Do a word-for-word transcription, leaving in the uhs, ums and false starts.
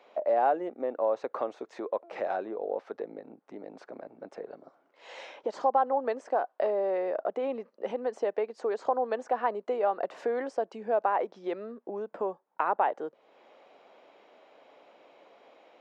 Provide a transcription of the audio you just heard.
er ærlig, men også konstruktiv og kærlig over for dem, de mennesker, man, man taler med. Jeg tror bare, at nogle mennesker, øh, og det er egentlig henvendt til jer begge to, jeg tror, at nogle mennesker har en idé om, at følelser, de hører bare ikke hjemme ude på arbejdet.